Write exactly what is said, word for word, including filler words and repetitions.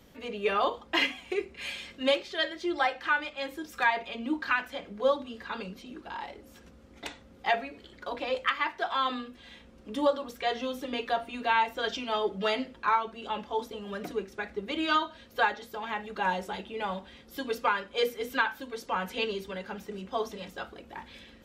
video. Make sure that you like, comment, and subscribe, and new content will be coming to you guys every week. Okay, I have to um do a little schedule to make up for you guys to let you know when I'll be on um, posting and when to expect the video, so I just don't have you guys like, you know, super spon it's it's not super spontaneous when it comes to me posting and stuff like that.